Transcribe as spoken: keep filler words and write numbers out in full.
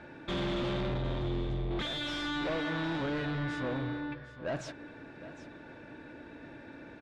That's what I'm waiting for. That's